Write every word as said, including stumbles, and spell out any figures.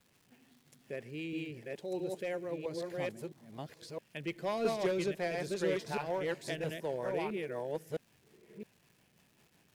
that he that told us Pharaoh was coming. And because Joseph had this great power and authority, you know,